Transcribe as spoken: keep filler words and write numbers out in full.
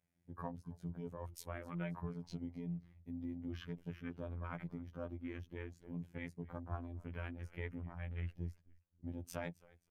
Du bekommst den Zugriff auf zwei Online-Kurse zu Beginn, in denen du Schritt für Schritt deine Marketingstrategie erstellst und Facebook-Kampagnen für deinen Escape Room einrichtest. Mit der Zeit